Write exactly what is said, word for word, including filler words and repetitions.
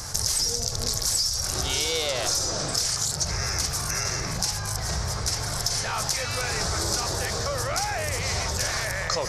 Yeah. Now get ready for something crazy. Coach